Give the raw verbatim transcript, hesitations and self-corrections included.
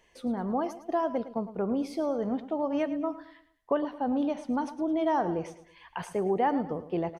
Es una muestra del compromiso de nuestro gobierno con las familias más vulnerables, asegurando que el